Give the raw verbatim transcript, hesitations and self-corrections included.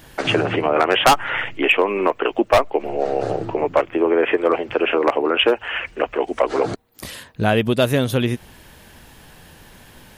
encima de la mesa, y eso nos preocupa como, como partido que defiende los intereses de los abulenses, nos preocupa. La Diputación solicita